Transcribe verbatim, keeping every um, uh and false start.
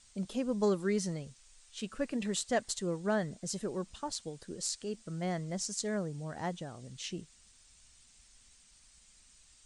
Incapable of reasoning, she quickened her steps to a run as if it were possible to escape a man necessarily more agile than she.